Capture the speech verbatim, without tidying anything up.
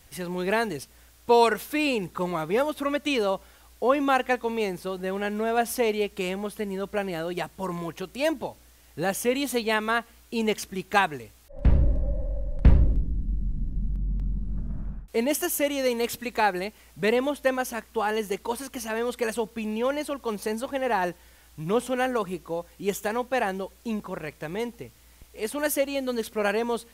muy grandes. Por fin, como habíamos prometido, hoy marca el comienzo de una nueva serie que hemos tenido planeado ya por mucho tiempo. La serie se llama Inexplicable. En esta serie de Inexplicable veremos temas actuales de cosas que sabemos que las opiniones o el consenso general no suenan lógico y están operando incorrectamente. Es una serie en donde exploraremos